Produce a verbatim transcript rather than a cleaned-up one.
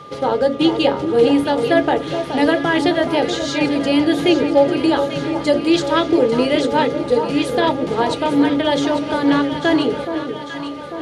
स्वागत भी किया। वहीं इस अवसर पर नगर पार्षद अध्यक्ष श्री विजेंद्र सिंह पोपटिया, जगदीश ठाकुर, नीरज भट्ट, जगदीश साहू, भाजपा मंडल अशोक नागतनी,